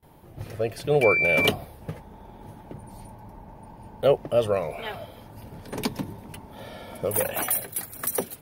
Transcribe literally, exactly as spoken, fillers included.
I think it's gonna work now. Nope, I was wrong. No. Okay.